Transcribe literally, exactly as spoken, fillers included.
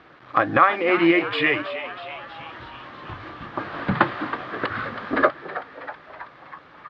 A nine eighty-eight G.